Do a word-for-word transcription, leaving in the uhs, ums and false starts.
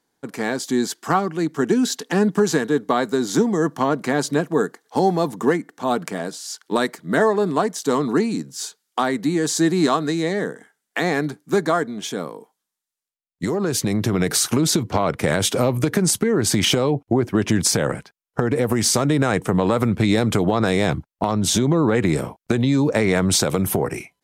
Podcast is proudly produced and presented by the Zoomer Podcast Network, home of great podcasts like Marilyn Lightstone Reads, Idea City on the Air, and The Garden Show. You're listening to an exclusive podcast of The Conspiracy Show with Richard Syrett. Heard every Sunday night from eleven p.m. to one a.m. on Zoomer Radio, the new A M seven forty.